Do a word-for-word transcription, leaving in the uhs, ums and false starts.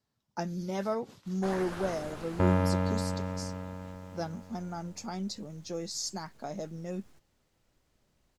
I'm never more aware of a room's acoustics than when I'm trying to enjoy a snack I have no